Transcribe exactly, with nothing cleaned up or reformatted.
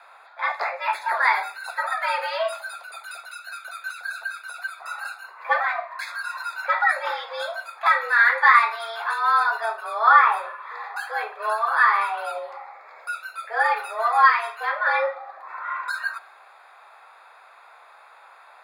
That's ridiculous. Come on, baby. Come on. Come on, baby. Come on, buddy. Oh, good boy. Good boy. Good boy. Come on.